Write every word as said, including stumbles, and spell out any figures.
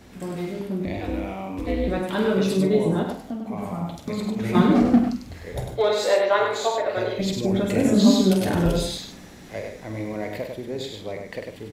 Der jeweils andere schon gelesen hat. Und äh, wir sagen im Socket aber nicht, wie gut das ist und hoffen, dass der andere